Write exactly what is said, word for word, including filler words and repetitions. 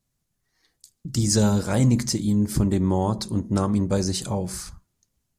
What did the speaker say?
Dieser reinigte ihn von dem Mord und nahm ihn bei sich auf.